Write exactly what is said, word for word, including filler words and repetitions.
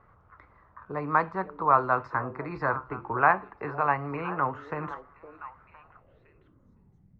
La imatge actual del Sant Crist articulat és de l'any mil nou-cents quaranta.